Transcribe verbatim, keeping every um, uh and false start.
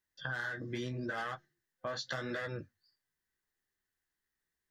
had been the first and then